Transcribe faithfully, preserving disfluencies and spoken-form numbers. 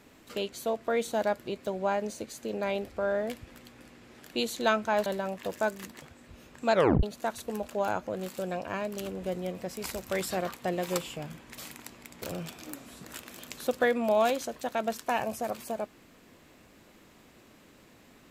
cake. Super sarap ito. one sixty-nine per piece lang. Kasi lang to. Pag maraming stocks, kumukuha ako nito ng anim. Ganyan. Kasi super sarap talaga siya. Super moist. At saka basta ang sarap-sarap.